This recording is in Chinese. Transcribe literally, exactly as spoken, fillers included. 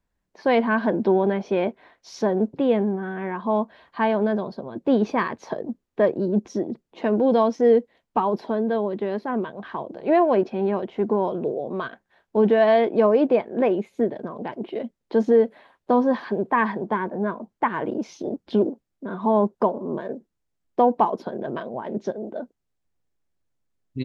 所以它很多那些神殿啊，然后还有那种什么地下城的遗址，全部都是保存的，我觉得算蛮好的。因为我以前也有去过罗马，我觉得有一点类似的那种感觉，就是都是很大很大的那种大理石柱，然后拱门都保存的蛮完整的。嗯，